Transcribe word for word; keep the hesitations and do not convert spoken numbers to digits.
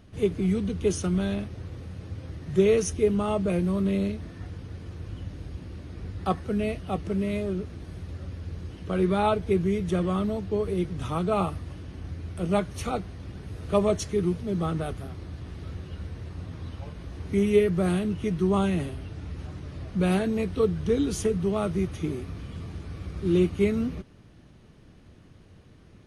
एक युद्ध के समय देश के मां बहनों ने अपने अपने परिवार के बीच जवानों को एक धागा रक्षा कवच के रूप में बांधा था कि ये बहन की दुआएं हैं। बहन ने तो दिल से दुआ दी थी, लेकिन